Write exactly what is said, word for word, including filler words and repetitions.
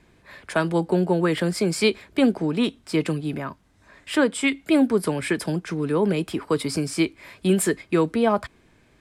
传播公共卫生信息，并鼓励接种疫苗。社区并不总是从主流媒体获取信息，因此有必要